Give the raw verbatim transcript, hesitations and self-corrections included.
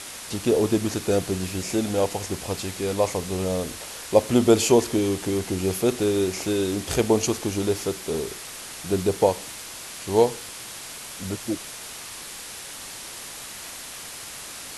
Au début c'était un peu difficile, mais à force de pratiquer, là ça devient la plus belle chose que, que, que j'ai faite et c'est une très bonne chose que je l'ai faite euh, dès le départ. Tu vois? Du coup,